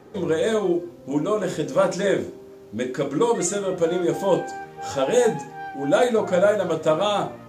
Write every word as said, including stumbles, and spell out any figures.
רעהו הוא לא לחדוות לב, מקבלו בסבר פנים יפות. חרד, אולי לא קלעי למטרה,